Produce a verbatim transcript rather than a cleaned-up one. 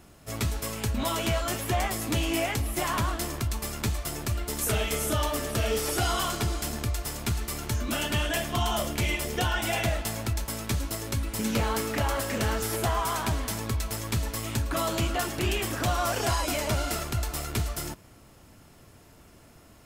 Моє лице сміється. Цей сон, цей сон мене не покидає. Яка краса, коли там підгорає.